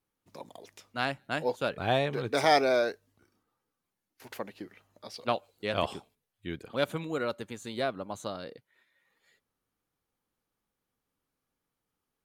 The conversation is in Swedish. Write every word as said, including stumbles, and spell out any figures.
om allt. Nej, nej, och så är det. Nej, det, det här är fortfarande kul. Alltså. Ja, jättekul. Ja, gud, ja. Och jag förmodar att det finns en jävla massa